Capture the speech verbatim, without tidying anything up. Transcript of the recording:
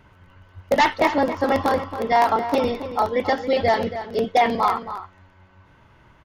The baptisms were instrumental in the obtaining of religious freedom in Denmark.